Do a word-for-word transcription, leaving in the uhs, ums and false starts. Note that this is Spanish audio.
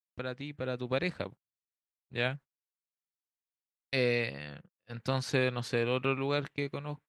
para ti y para tu pareja, ¿ya? Eh, entonces, no sé, el otro lugar que conozco